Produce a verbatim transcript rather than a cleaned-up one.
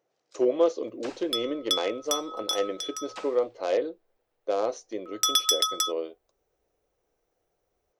Thomas und Ute nehmen gemeinsam an einem Fitnessprogramm teil, das den Rücken stärken soll.